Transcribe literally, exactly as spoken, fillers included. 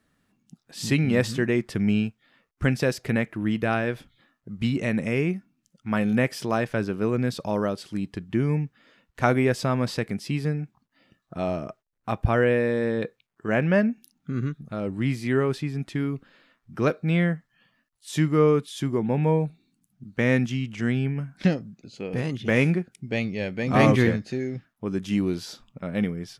Sing mm-hmm. Yesterday to Me, Princess Connect Redive, B N A, My Next Life as a Villainess, All Routes Lead to Doom, Kaguya-sama Second Season, uh, Appare Ranmen, mm-hmm. uh, ReZero Season two, Gleipnir, Tsugo Tsugomomo, Banji Dream, so Banji. Bang? Bang, yeah, Bang, Bang oh, Dream okay. two. Well, the G was, uh, anyways.